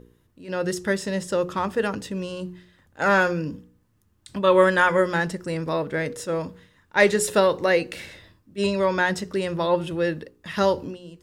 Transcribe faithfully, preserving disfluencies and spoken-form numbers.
you know, this person is so confidant to me, um, but we're not romantically involved, right? So I just felt like being romantically involved would help me